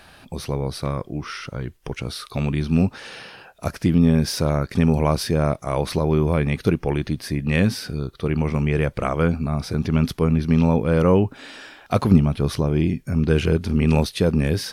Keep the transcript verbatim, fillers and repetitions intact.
oslavoval sa už aj počas komunizmu. Aktívne sa k nemu hlásia a oslavujú aj niektorí politici dnes, ktorí možno mieria práve na sentiment spojený s minulou érou. Ako vnímate oslavy em dé žet v minulosti a dnes?